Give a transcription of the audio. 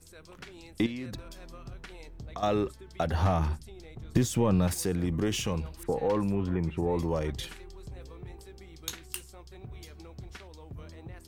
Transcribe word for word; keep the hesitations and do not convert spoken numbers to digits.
Eid al-Adha. This one a celebration for all Muslims worldwide.